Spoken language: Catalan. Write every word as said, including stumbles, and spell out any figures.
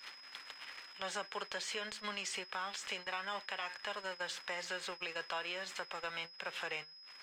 Les aportacions municipals tindran el caràcter de despeses obligatòries de pagament preferent.